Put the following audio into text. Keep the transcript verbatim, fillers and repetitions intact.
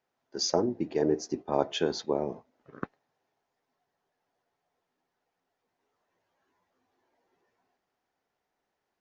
The sun began its departure as well.